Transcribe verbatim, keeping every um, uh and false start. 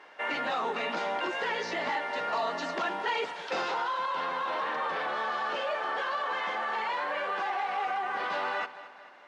Who says you have to call just one place? Oh.